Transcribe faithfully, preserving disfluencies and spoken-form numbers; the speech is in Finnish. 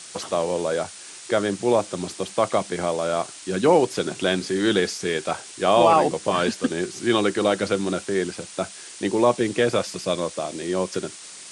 tauolla ja kävin pulattamassa tuossa takapihalla ja, ja joutsenet lensi yli siitä ja aurinko wow. paistoi, niin siinä oli kyllä aika semmoinen fiilis, että niin kuin Lapin kesässä sanotaan, niin joutsenet